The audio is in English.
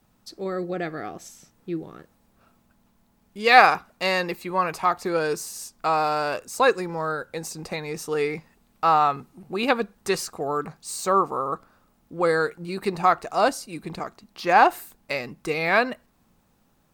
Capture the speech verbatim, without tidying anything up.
or whatever else you want. Yeah, and if you want to talk to us uh, slightly more instantaneously, um, we have a Discord server where you can talk to us, you can talk to Jeff and Dan